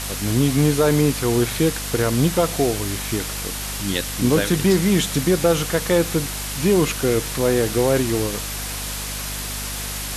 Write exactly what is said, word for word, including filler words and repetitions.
Не, не заметил эффект, прям никакого эффекта. Нет, не Но заметил. Тебе, видишь, тебе даже какая-то девушка твоя говорила,